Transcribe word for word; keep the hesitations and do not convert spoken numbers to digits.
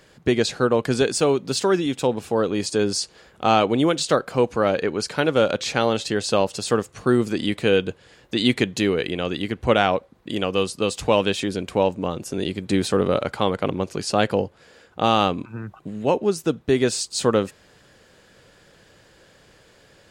biggest hurdle? Because so the story that you've told before, at least, is uh, when you went to start Copra, it was kind of a, a challenge to yourself to sort of prove that you could that you could do it. You know, that you could put out you know those those twelve issues in twelve months, and that you could do sort of a, a comic on a monthly cycle. Um, mm-hmm. What was the biggest sort of